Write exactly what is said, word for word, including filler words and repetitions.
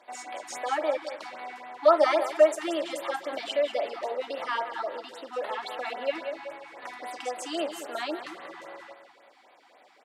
let's get started. Well guys, firstly you just have to make sure that you already have L E D keyboard apps right here. As you can see, it's mine.